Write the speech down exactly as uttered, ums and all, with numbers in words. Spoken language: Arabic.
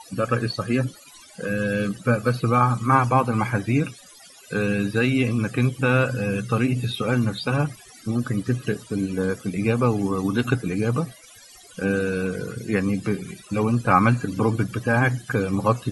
ده الرأي الصحيح. بس مع بعض المحاذير، زي إنك أنت طريقة السؤال نفسها ممكن تفرق في في الإجابة ودقة الإجابة. يعني لو أنت عملت البرومبت بتاعك مغطي